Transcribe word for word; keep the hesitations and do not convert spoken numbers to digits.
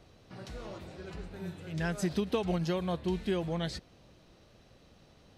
Innanzitutto buongiorno a tutti o buonasera